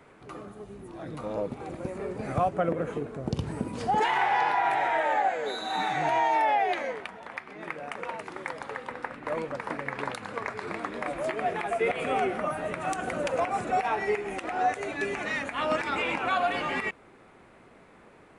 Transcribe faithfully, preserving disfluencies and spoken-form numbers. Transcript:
Grappolo prosciutto.